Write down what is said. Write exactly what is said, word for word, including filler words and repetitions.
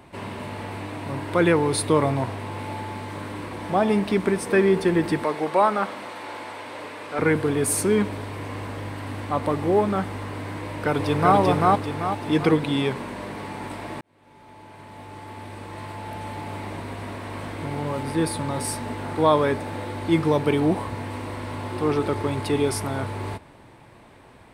Вот по левую сторону маленькие представители типа губана, рыбы-лисы, апогона, кардинала, кардинал, кардинал и другие. Вот здесь у нас плавает иглобрюх, тоже такое интересное